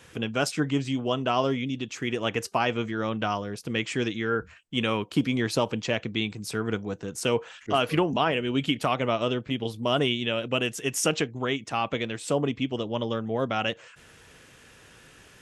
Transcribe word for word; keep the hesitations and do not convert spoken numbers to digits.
If an investor gives you one dollar, you need to treat it like it's five of your own dollars to make sure that you're, you know, keeping yourself in check and being conservative with it. So uh, if you don't mind, I mean, we keep talking about other people's money, you know, but it's it's such a great topic and there's so many people that want to learn more about it.